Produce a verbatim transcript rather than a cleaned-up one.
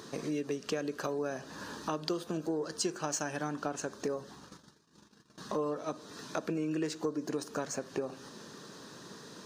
ये भाई क्या लिखा हुआ है, आप दोस्तों को अच्छे खासा हैरान कर सकते हो और अप, अपनी इंग्लिश को भी दुरुस्त कर सकते हो।